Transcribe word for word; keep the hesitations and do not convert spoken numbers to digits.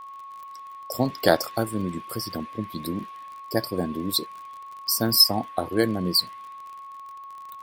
trente-quatre avenue du Président Pompidou, quatre-vingt-douze, cinq cents à Rueil-Malmaison